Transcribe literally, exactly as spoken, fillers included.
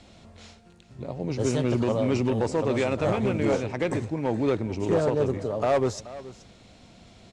لا هو مش مش, مش بالبساطه دي. انا اتمنى ان يعني الحاجات دي تكون موجوده لكن مش بالبساطه دي. اه بس